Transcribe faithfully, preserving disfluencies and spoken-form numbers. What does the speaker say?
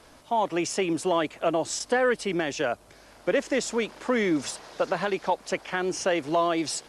hardly seems like an austerity measure. But if this week proves that the helicopter can save lives,